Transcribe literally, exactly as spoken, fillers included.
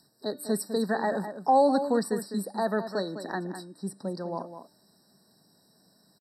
It's his favourite out of all the courses he's ever played, and he's played a lot.